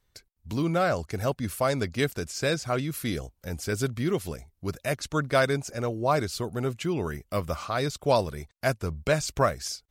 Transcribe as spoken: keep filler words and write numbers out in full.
Blue Nile can help you find the gift that says how you feel and says it beautifully, with expert guidance and a wide assortment of jewelry of the highest quality at the best price.